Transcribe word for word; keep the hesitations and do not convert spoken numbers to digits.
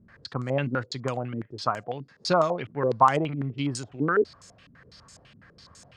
commands us to go and make disciples. So if we're abiding in Jesus' words,